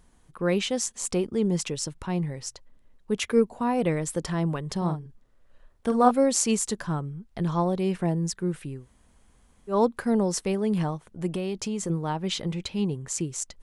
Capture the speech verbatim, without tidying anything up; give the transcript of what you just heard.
gracious, stately mistress of Pinehurst, which grew quieter as the time went on. The lovers ceased to come, and holiday friends grew few. The old colonel's failing health, the gaieties and lavish entertaining ceased.